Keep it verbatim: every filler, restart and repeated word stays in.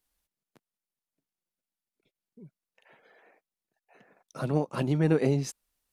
あのアニメの演出